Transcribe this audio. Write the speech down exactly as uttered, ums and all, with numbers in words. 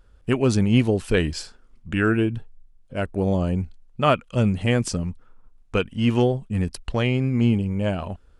It was an evil face, bearded, aquiline, not unhandsome, but evil in its plain meaning now.